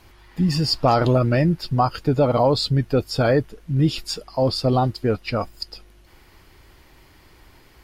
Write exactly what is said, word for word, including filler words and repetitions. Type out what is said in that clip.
Dieses Parlament machte daraus mit der Zeit nichts außer Landwirtschaft.